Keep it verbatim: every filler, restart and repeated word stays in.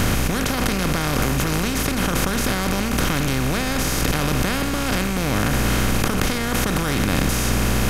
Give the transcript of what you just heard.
We're talking about releasing her first album, Kanye West, Alabama, and more. Prepare for greatness.